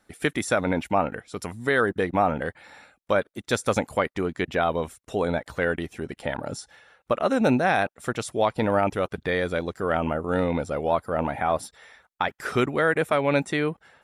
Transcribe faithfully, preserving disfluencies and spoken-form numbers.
a fifty-seven inch monitor. So it's a very big monitor, but it just doesn't quite do a good job of pulling that clarity through the cameras. But other than that, for just walking around throughout the day, as I look around my room, as I walk around my house, I could wear it if I wanted to.